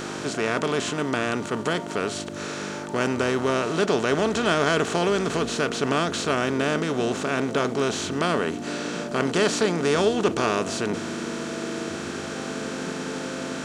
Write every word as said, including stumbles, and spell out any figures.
was the abolition of man for breakfast when they were little. They want to know how to follow in the footsteps of Mark Stein, Naomi Wolf, and Douglas Murray. I'm guessing the older paths in